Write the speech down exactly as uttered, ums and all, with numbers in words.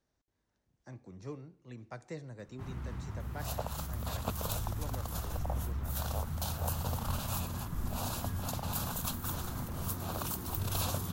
En conjunt, l'impacte és negatiu d'intensitat baixa, encara que compatible amb les mesures proposades.